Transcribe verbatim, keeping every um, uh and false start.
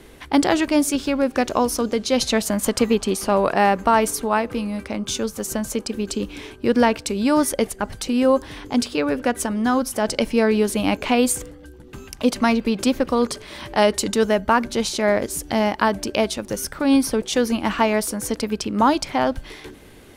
And as you can see here, we've got also the gesture sensitivity. So uh, by swiping, you can choose the sensitivity you'd like to use. It's up to you. And here we've got some notes that if you're using a case, it might be difficult uh, to do the back gestures uh, at the edge of the screen. So choosing a higher sensitivity might help.